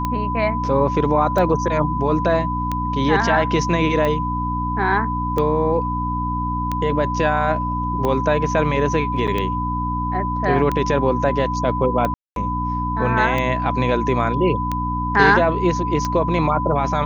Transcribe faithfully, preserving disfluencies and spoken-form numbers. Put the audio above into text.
ठीक है। तो फिर वो आता है गुस्से में, बोलता है कि ये हाँ चाय किसने गिराई। हाँ तो एक बच्चा बोलता है कि सर मेरे से गिर गई। तो अच्छा। फिर वो टीचर बोलता है कि अच्छा कोई बात नहीं, हाँ तूने अपनी गलती मान ली, ठीक है, हाँ अब इस इसको अपनी मातृभाषा